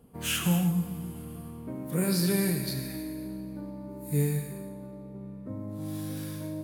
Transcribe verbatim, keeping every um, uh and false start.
Шум в разрезе, yeah.